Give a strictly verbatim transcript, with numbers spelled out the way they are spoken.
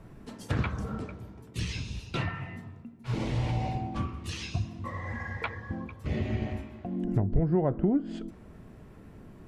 Alors, bonjour à tous.